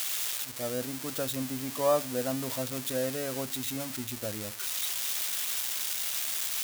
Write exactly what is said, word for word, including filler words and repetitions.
eta berrikuntza zientifikoak berandu jasotzea ere egotzi zion fisikariak.